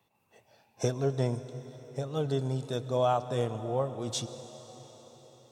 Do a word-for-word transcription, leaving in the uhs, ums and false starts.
Hitler didn't, Hitler didn't need to go out there and war, which he